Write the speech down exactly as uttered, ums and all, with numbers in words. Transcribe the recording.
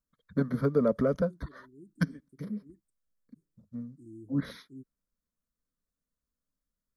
Empezando La Plata. Literalmente, literalmente. Ujú. Y Uy, bueno,